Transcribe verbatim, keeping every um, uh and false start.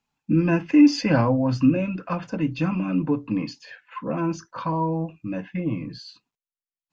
Mertensia was named after the German botanist Franz Carl Mertens.